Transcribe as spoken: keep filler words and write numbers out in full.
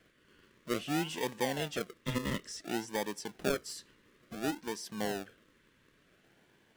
The huge advantage of M X is that it supports rootless mode.